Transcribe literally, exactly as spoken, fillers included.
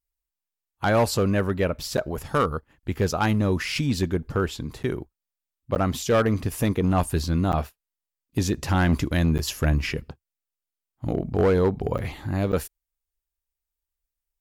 I also never get upset with her because I know she's a good person too. But I'm starting to think enough is enough. Is it time to end this friendship? Oh boy, oh boy, I have a